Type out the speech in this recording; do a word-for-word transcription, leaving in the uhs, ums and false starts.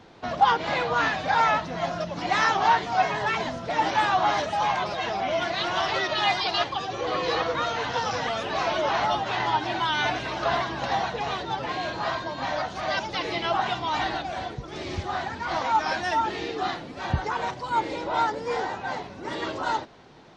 Fucking worker! Y'all work for the light skin hours! Stop taking out your money! Y'all are talking money!